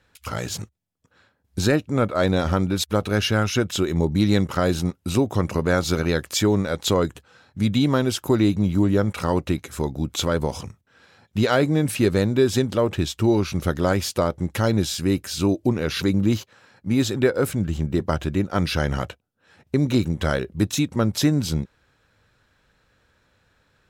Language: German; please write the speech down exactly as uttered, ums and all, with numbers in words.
Preisen. Selten hat eine Handelsblatt-Recherche zu Immobilienpreisen so kontroverse Reaktionen erzeugt, wie die meines Kollegen Julian Trautig vor gut zwei Wochen. Die eigenen vier Wände sind laut historischen Vergleichsdaten keineswegs so unerschwinglich, wie es in der öffentlichen Debatte den Anschein hat. Im Gegenteil, bezieht man Zinsen